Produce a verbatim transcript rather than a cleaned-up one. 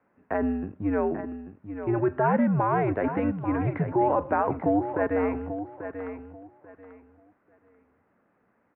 And, you know, and, you know, you know, with that in mind, I think, you know, you could go about goal setting,